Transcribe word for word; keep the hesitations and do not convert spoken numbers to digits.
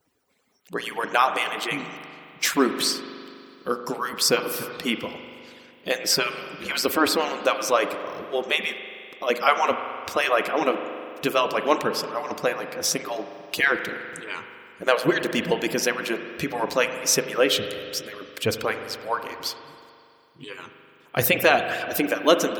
where you were not managing troops or groups of people. And so he was the first one that was like, well, maybe, like, I want to play, like, I want to develop, like, one person. I want to play, like, a single character. Yeah. And that was weird to people because they were just, people were playing these simulation games and they were just playing these war games. Yeah. I think that, I think that led them